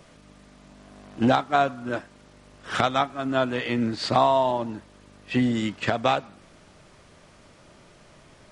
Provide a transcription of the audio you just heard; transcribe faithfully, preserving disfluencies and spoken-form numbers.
لقد خلقنا الانسان فی کبد.